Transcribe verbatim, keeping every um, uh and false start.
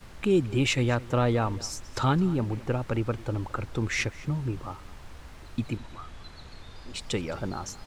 के देशयात्रायां स्थानीयमुद्रापरिवर्तनं कर्तुं शक्नोमि वा इति मम निश्चयः नास्ति।